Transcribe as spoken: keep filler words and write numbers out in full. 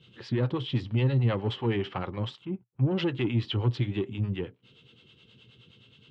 K sviatosti zmierenia vo svojej farnosti môžete ísť hocikde inde.